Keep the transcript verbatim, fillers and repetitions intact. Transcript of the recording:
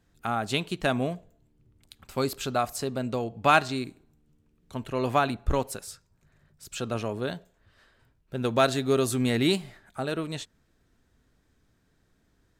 A dzięki temu twoi sprzedawcy będą bardziej kontrolowali proces sprzedażowy, będą bardziej go rozumieli, ale również